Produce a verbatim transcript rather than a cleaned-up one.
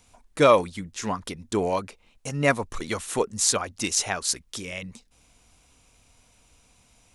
Go, you drunken dog, and never put your foot inside this house again.